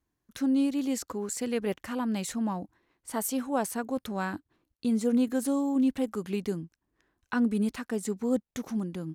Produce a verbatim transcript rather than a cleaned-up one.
सावथुननि रिलिजखौ सेलेब्रेट खालामनाय समाव सासे हौवासा गथ'आ इनजुरनि गोजौनिफ्राय गोग्लैदों। आं बिनि थाखाय जोबोद दुखु मोनदों।